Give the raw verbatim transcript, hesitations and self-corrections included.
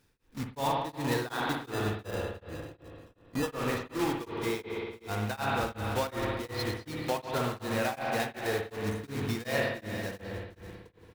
ipotesi nell'ambito del test. Io non escludo che andando al di fuori del P S C possano generarsi anche delle condizioni diverse di intervento.